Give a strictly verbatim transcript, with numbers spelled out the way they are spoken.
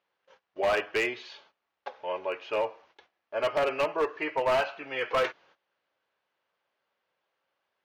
wide base on like so. And I've had a number of people asking me if I